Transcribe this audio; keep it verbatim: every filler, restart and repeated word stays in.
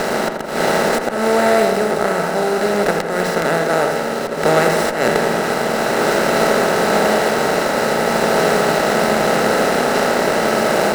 Somewhere you are holding the person I love, the voice said.